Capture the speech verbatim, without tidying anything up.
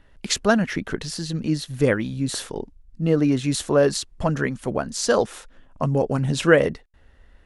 Explanatory criticism is very useful, nearly as useful as pondering for oneself on what one has read.